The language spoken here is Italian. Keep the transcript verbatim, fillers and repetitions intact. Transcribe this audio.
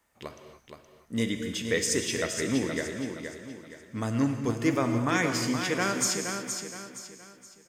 Nelle principesse c'era penuria, ma non poteva mai sincerarsi